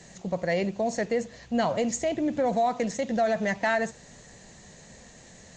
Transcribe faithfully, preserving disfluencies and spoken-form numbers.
desculpa para ele, com certeza. Não, ele sempre me provoca, ele sempre dá olhar pra minha cara.